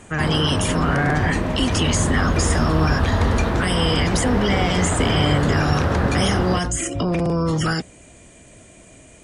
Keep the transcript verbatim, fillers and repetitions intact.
running it for eight years now. So uh, I am so blessed, and uh, I have lots of uh,